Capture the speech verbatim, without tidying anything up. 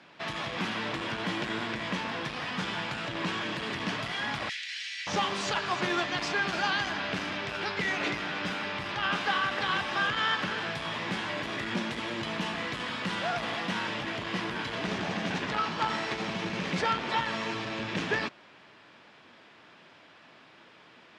Some sucker be the next in line. Again, not, not, not mine. Jump up, jump down.